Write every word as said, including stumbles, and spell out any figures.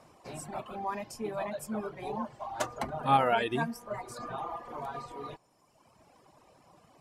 It's making one or two and it's moving. Alrighty. Here comes the next one.